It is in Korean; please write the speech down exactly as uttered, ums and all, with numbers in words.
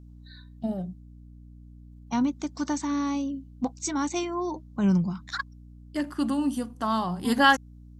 어. 야메테 쿠다사이. 먹지 마세요. 막 이러는 거야. 야, 그거 너무 귀엽다. 얘가